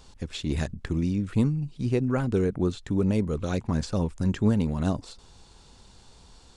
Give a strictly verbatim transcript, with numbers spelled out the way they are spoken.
If she had to leave him, he had rather it was to a neighbor like myself than to anyone else.